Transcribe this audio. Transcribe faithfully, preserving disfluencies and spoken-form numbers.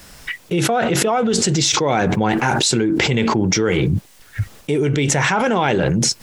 If I if I was to describe my absolute pinnacle dream, it would be to have an island